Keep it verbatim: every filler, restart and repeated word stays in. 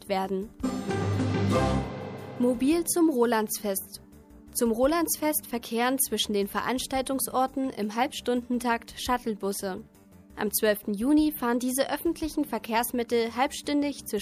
werden. Mobil zum Rolandsfest. Zum Rolandsfest verkehren zwischen den Veranstaltungsorten im Halbstundentakt Shuttlebusse. Am zwölften Juni fahren diese öffentlichen Verkehrsmittel halbstündig zwischen